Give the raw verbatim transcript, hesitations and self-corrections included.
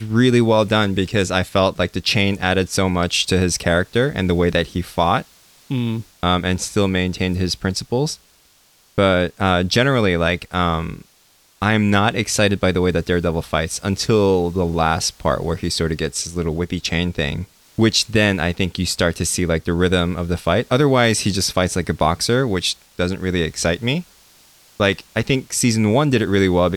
really well done because I felt like the chain added so much to his character and the way that he fought, mm. um, and still maintained his principles. But uh, generally, like, um, I'm not excited by the way that Daredevil fights until the last part where he sort of gets his little whippy chain thing, which then I think you start to see like the rhythm of the fight. Otherwise, he just fights like a boxer, which doesn't really excite me. Like, I think season one did it really well